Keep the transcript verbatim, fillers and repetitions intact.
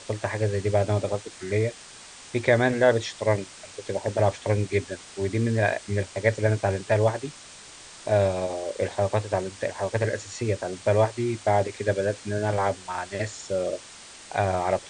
قلت حاجة زي دي بعد ما دخلت الكلية. في كمان لعبة الشطرنج، أنا كنت بحب ألعب شطرنج جدا، ودي من من الحاجات اللي أنا اتعلمتها لوحدي. آه الحركات اتعلمت الحركات الأساسية اتعلمتها لوحدي. بعد كده بدأت إن أنا ألعب مع ناس آه على